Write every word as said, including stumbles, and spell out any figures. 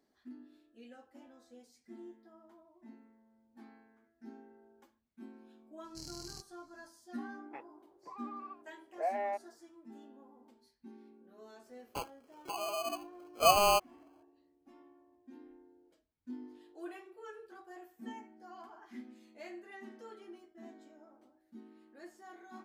y lo que no se ha escrito. Cuando nos abrazamos, tantas cosas sentimos, no hace falta nada. Un encuentro perfecto entre el tuyo y mi pecho, no es arrojo.